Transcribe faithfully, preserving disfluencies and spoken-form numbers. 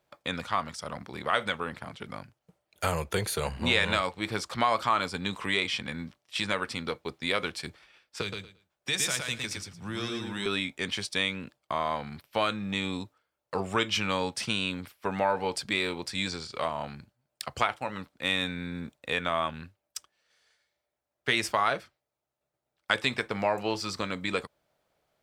in the comics, I don't believe. I've never encountered them. I don't think so. Yeah, know. no, because Kamala Khan is a new creation, and she's never teamed up with the other two. So this, this I, think, I think, is a really, really interesting, um, fun, new, original team for Marvel to be able to use as um, a platform in in, in um, Phase five. I think that the Marvels is going to be like